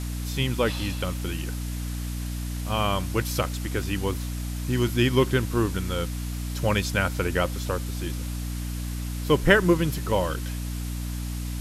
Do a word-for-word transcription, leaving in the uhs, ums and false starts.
seems like he's done for the year. Um, which sucks because he was, he was, he looked improved in the twenty snaps that he got to start the season. So Parrott moving to guard.